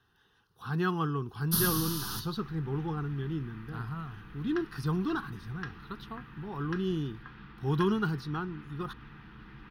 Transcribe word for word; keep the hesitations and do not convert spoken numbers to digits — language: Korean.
관영 언론, 관제 언론이 나서서 그렇게 몰고 가는 면이 있는데 아하. 우리는 그 정도는 아니잖아요. 그렇죠. 뭐 언론이 보도는 하지만 이걸